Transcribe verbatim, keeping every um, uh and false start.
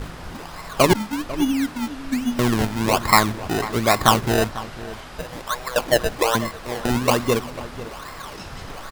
What time in that time period? We might get it.